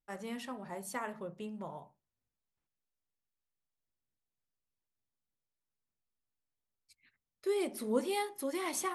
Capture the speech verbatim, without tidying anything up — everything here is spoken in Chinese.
啊，今天上午还下了一会儿冰雹。对，昨天昨天还下